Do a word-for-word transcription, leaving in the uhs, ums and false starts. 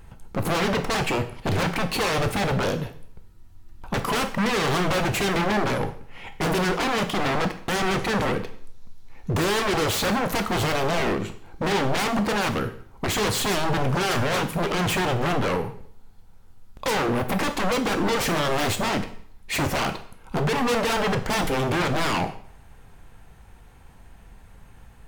Before her departure, it helped her carry the feather-bed. A cracked mirror hung by the chamber window, and in an unlucky moment, Anne looked into it. There, with those seven freckles on her nose, more rounded than ever, or so it seemed in the glare of light from the unshaded window. "Oh, I forgot to rub that lotion on last night," she thought. "I'd better run down to the pantry and do it now."